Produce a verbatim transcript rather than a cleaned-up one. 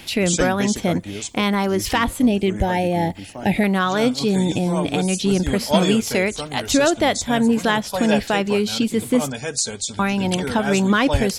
in Burlington, and I was fascinated by uh, her knowledge in, in energy and personal research. Throughout that time, these last twenty-five years, she's assisted in exploring and uncovering my personal